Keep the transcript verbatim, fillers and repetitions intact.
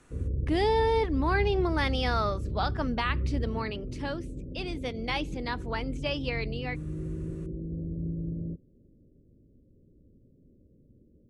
Good morning, millennials. Welcome back to the Morning Toast. It is a nice enough Wednesday here in New York.